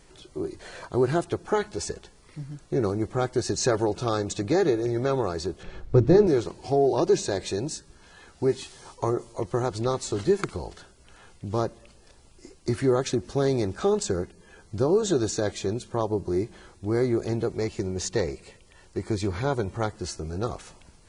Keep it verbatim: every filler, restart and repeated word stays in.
I would have to practice it. Mm-hmm. You know, and you practice it several times to get it, and you memorize it. But then there's whole other sections which are, are perhaps not so difficult. But if you're actually playing in concert, those are the sections probably where you end up making the mistake, because you haven't practiced them enough.